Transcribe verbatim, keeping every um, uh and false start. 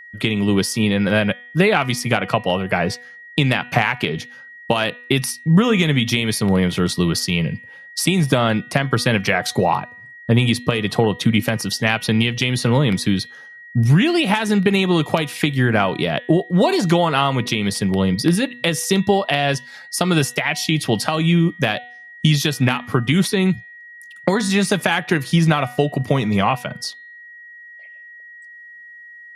getting Lewis seen, and then they obviously got a couple other guys in that package, but it's really going to be Jameson Williams versus Lewis Cine. And Cine's done ten percent of Jack's squat. I think he's played a total of two defensive snaps, and you have Jameson Williams, who's really hasn't been able to quite figure it out yet. What is going on with Jameson Williams? Is it as simple as some of the stat sheets will tell you that he's just not producing, or is it just a factor of he's not a focal point in the offense?